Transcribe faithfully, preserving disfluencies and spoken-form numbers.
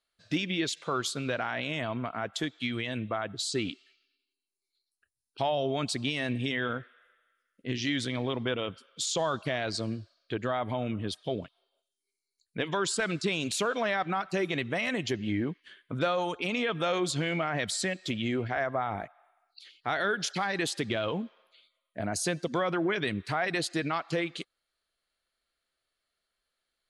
devious person that I am, I took you in by deceit. Paul, once again, here is using a little bit of sarcasm to drive home his point. Then verse seventeen, certainly I have not taken advantage of you, though any of those whom I have sent to you have I. I urged Titus to go, and I sent the brother with him. Titus did not take